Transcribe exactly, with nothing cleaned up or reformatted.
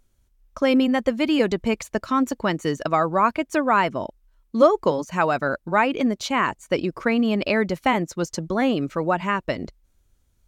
claiming that the video depicts the consequences of our rocket's arrival. Locals, however, write in the chats that Ukrainian air defense was to blame for what happened.